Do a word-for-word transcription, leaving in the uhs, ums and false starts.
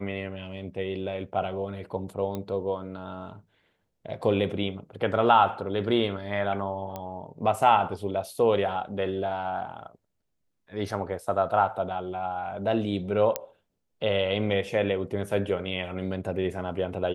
minimamente il, il paragone, il confronto con, eh, con le prime, perché tra l'altro le prime erano basate sulla storia del, diciamo che è stata tratta dal, dal libro, e invece le ultime stagioni erano inventate di sana pianta da